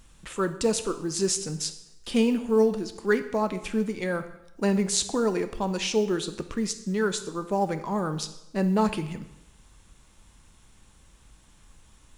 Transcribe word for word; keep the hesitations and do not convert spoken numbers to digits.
For a desperate resistance, Cain hurled his great body through the air, landing squarely upon the shoulders of the priest nearest the revolving arms, and knocking him